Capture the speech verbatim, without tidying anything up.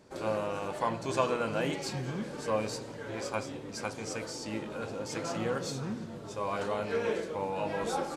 Uh, from two thousand eight, mm-hmm. so it's, it, has, it has been six, uh, six years. Mm-hmm. So I run for almost